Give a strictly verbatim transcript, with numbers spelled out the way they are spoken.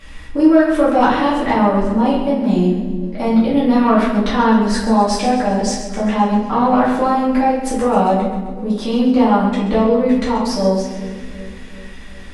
We worked for about half an hour with light and main, and in an hour from the time the squall struck us, from having all our flying kites abroad, we came down to double reef topsails